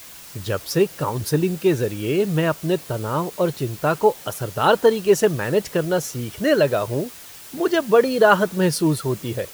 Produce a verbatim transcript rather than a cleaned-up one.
जब से काउंसलिंग के ज़रिए मैं अपने तनाव और चिंता को असरदार तरीके से मैनेज करना सीखने लगा हूँ, मुझे बड़ी राहत महसूस होती है।